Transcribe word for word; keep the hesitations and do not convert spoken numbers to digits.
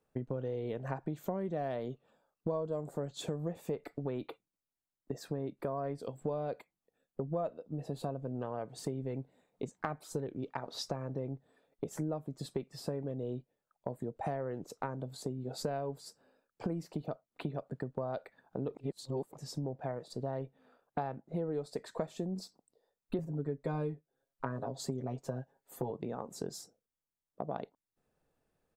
everybody, and happy Friday. Well done for a terrific week this week, guys, of work. The work that Miss O'Sullivan and I are receiving is absolutely outstanding. It's lovely to speak to so many of your parents and obviously yourselves. Please keep up keep up the good work, and look to some more parents today. Um, here are your six questions. Give them a good go, and I'll see you later for the answers. Bye bye.